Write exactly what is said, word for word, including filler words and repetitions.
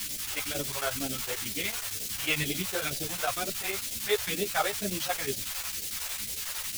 Declaró con unas manos de Piqué. Y en el inicio de la segunda parte, Pepe de cabeza en un saque de